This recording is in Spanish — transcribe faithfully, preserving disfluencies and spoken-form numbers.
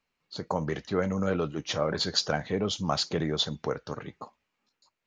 Se convirtió en uno de los luchadores extranjeros más queridos en Puerto Rico.